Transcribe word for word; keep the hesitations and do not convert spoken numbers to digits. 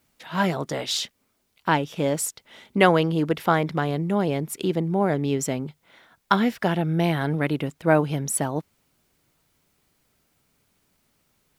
"Childish," I hissed, knowing he would find my annoyance even more amusing. "I've got a man ready to throw himself